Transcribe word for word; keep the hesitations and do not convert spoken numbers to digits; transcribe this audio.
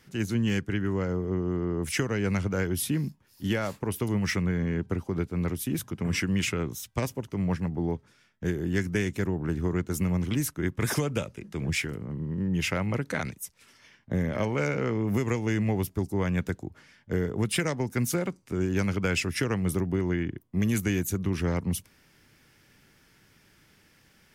Извини, я перебиваю. Вчора, я нагадаю всім, я просто вимушений переходити на російську, тому що, Міша, з паспортом можна було, як деякі роблять, говорити з ним англійською і перекладати, тому що Міша американець. Але вибрали мову спілкування таку. От вчора був концерт, я нагадаю, що вчора ми зробили, мені здається, дуже гарну